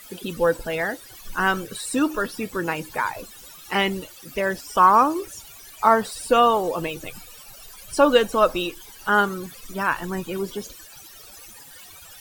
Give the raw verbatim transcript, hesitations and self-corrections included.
the keyboard player. Um, super, super nice guys. And their songs are so amazing. So good, so upbeat. Um, yeah, and like, it was just,